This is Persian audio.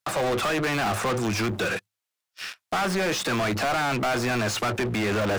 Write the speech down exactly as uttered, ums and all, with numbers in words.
تفاوت‌هایی بین افراد وجود داره. بعضیا اجتماعی ترن، بعضیا نسبت به بی‌عدالتی